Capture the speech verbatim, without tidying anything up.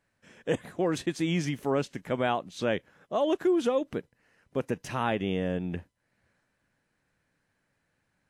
And, of course, it's easy for us to come out and say, oh, look who's open. But the tight end,